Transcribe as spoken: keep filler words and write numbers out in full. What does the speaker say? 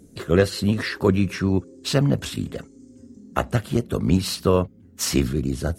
lesních škodičů sem nepřijde. A tak je to místo civilizace.